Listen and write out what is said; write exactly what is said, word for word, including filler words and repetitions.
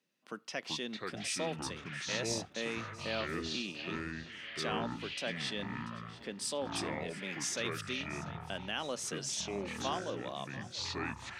Protection Consulting, S A F E, Child Protection Consulting. It means safety, analysis, follow-up,